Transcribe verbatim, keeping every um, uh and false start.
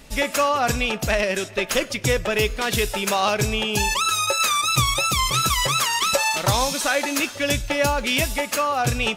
गे कारनी पैर उत्ते खिच के ब्रेकां छेती मारनी, रॉन्ग साइड निकल के आ गई अगे कारनी